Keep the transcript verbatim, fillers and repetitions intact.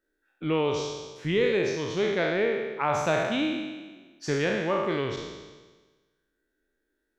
Los fieles Josué y Caleb hasta aquí se veían igual que los